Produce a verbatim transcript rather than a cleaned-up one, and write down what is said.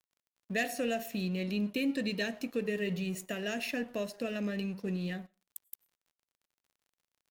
Verso la fine l'intento didattico del regista lascia il posto alla malinconia.